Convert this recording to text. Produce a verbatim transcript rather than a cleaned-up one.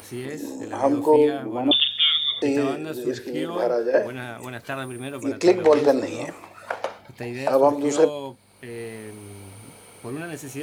Así es, de la हमको biografía. Bueno, esta banda surgió, buena, buenas tardes primero para todos los músicos, ¿no? Esta idea surgió eh, por una necesidad